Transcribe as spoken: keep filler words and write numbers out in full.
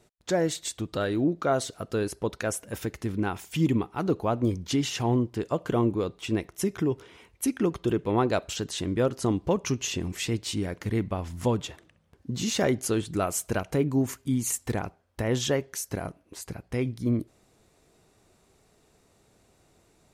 Cześć, tutaj Łukasz, a to jest podcast Efektywna Firma, a dokładnie dziesiąty okrągły odcinek cyklu, cyklu, który pomaga przedsiębiorcom poczuć się w sieci jak ryba w wodzie. Dzisiaj coś dla strategów i strateżek, stra, strategiń.